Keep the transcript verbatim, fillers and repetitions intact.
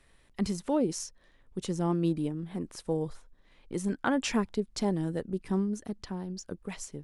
and his voice, which is our medium henceforth, is an unattractive tenor that becomes at times aggressive.